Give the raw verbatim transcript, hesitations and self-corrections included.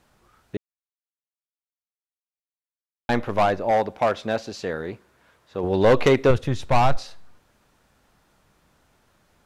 The design provides all the parts necessary. So we'll locate those two spots.